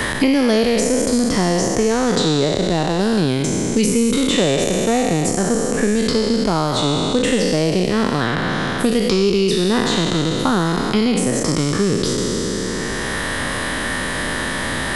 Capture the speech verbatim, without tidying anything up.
In the later systematized theology of the Babylonians, we seem to trace the fragments of a primitive mythology which was vague in outline, for the deities were not sharply defined and existed in groups.